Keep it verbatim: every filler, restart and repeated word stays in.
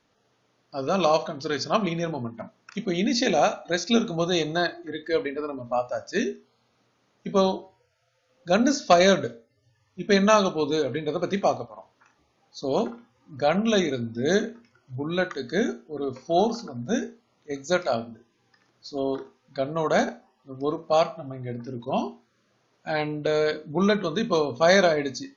அதுதான் law of conservation of linear momentum. இப்போ இனிஷியலா ரெஸ்ட்ல இருக்கும்போது என்ன இருக்கு அப்படின்றத நம்ம பார்த்தாச்சு. இப்போ gun is fired. இப்போ என்ன ஆக போகுது அப்படின்றத பத்தி பார்க்க போறோம். சோ கன்ல இருந்து புல்லட்டுக்கு ஒரு ஃபோர்ஸ் வந்து எக்ஸர்ட் ஆகுது. சோ கன்னோட ஒரு பார்ட் நம்ம இங்க எடுத்துருக்கோம். அண்ட் புல்லட் வந்து இப்போ ஃபயர் ஆயிடுச்சு.